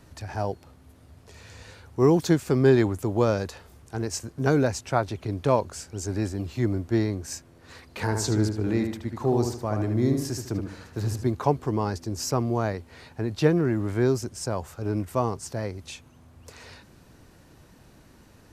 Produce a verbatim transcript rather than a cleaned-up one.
to help. We're all too familiar with the word, and it's no less tragic in dogs as it is in human beings. Cancer is believed to be caused by an immune system that has been compromised in some way, and it generally reveals itself at an advanced age.